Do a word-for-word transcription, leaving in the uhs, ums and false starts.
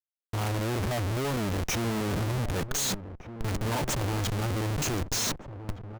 And you have won the Junior Olympics, not for those many kids.